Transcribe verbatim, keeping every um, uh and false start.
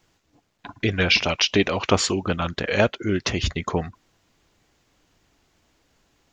In der Stadt steht auch das sogenannte Erdöl-Technikum.